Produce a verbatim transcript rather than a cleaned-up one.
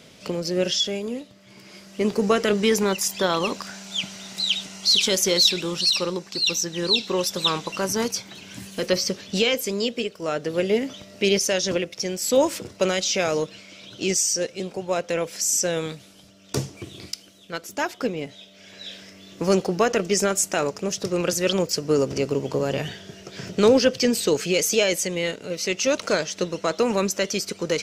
к завершению. Инкубатор без надставок. Сейчас я отсюда уже скорлупки позаберу, просто вам показать это все. Яйца не перекладывали, пересаживали птенцов поначалу из инкубаторов с надставками в инкубатор без надставок, ну, чтобы им развернуться было где, грубо говоря. Но уже птенцов. Я, с яйцами все четко, чтобы потом вам статистику дать.